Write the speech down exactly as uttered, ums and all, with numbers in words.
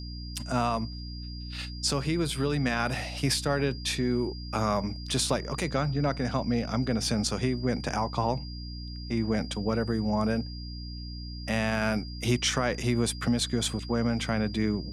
Um, so he was really mad. He started to um, just like, okay, God, you're not going to help me. I'm going to sin. So he went to alcohol. He went to whatever he wanted. And he tried, he was promiscuous with women, trying to do